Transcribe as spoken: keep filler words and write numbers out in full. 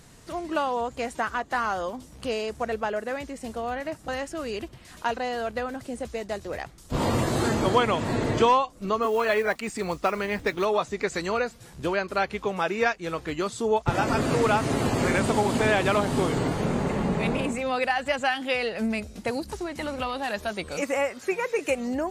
Un globo que está atado, que por el valor de veinticinco dólares puede subir alrededor de unos quince pies de altura. Bueno, yo no me voy a ir de aquí sin montarme en este globo, así que señores, yo voy a entrar aquí con María y en lo que yo subo a las alturas, regreso con ustedes allá a los estudios. Buenísimo, gracias Ángel. Me, ¿Te gusta subirte los globos aerostáticos? Eh, fíjate que no.